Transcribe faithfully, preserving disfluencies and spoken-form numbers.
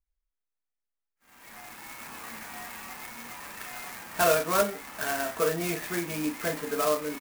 Hello everyone, uh, I've got a new three D printer development